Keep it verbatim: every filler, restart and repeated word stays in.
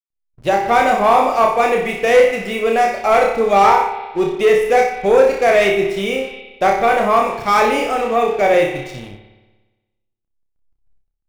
जखन हम अपन बीतैत जीवनक अर्थ वा उद्देश्यक खोज करैत छी तखन हम खाली अनुभव करैत छी।